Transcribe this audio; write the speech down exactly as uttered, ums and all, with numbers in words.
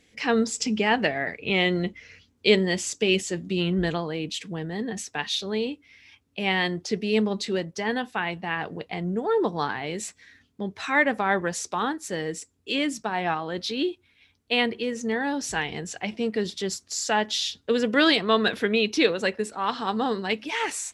comes together in in this space of being middle-aged women, especially, and to be able to identify that and normalize, well, part of our responses is biology and is neuroscience, I think is just such, it was a brilliant moment for me too. It was like this aha moment, like, yes,